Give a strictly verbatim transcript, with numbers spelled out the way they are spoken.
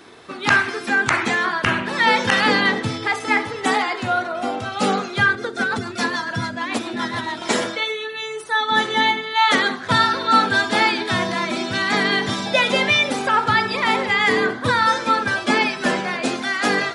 Yandı canım yarada eyle, hasretinden yoruldum. Yandı canım yarada eyle, dedimin sabah yellem, kalmana değme değme. Dedimin sabah yellem, kalmana değme değme.